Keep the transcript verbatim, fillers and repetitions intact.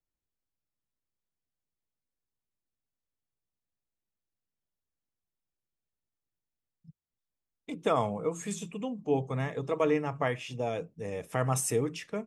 Então, eu fiz de tudo um pouco, né? Eu trabalhei na parte da é, farmacêutica,